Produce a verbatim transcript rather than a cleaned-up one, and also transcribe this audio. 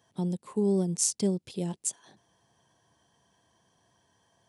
on the cool and still piazza.